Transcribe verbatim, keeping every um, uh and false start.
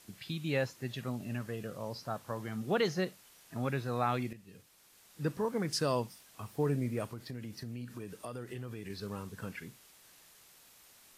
the P D S Digital Innovator All-Stop Program. What is it, and what does it allow you to do? The program itself afforded me the opportunity to meet with other innovators around the country.